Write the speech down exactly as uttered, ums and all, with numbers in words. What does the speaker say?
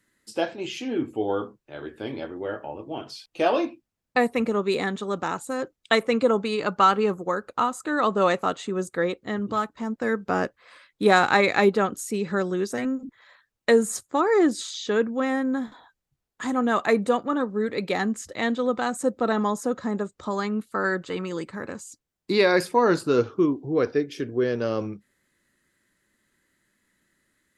Stephanie Hsu for Everything, Everywhere, All at Once. Kelly? I think it'll be Angela Bassett. I think it'll be a body of work Oscar, although I thought she was great in Black Panther. But yeah, I, I don't see her losing. As far as should win, I don't know. I don't want to root against Angela Bassett, but I'm also kind of pulling for Jamie Lee Curtis. Yeah, as far as the who who I think should win, um,